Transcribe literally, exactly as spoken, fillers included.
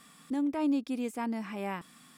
नों दायनिगिरि जानो हाया.